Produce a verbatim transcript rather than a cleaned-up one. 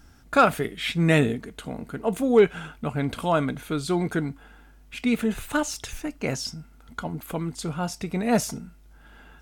Kaffee schnell getrunken, obwohl noch in Träumen versunken, Stiefel fast vergessen, kommt vom zu hastigen Essen.